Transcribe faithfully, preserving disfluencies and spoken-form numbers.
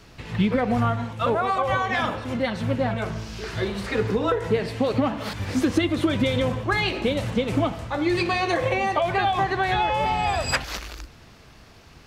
You grab one arm. Oh, oh, no, oh, no, no. She went down, she went down. No. Are you just gonna pull her? Yes, pull it, come on. This is the safest way, Daniel. Wait! Daniel, Daniel, come on. I'm using my other hand. Oh, no. In front of my no. other hand.